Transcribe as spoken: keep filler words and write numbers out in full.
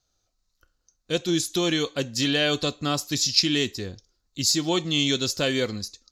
Эту историю отделяют от нас тысячелетия, и сегодня ее достоверность